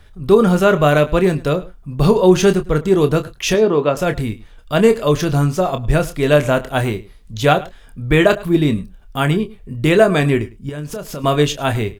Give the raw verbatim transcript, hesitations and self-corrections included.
दोन हजार बारा पर्यंत बहुऔषध प्रतिरोधक क्षयरोगासाठी अनेक औषधांचा अभ्यास केला जात आहे, ज्यात बेडाक्विलीन आणि डेलामॅनिड यांचा समावेश आहे.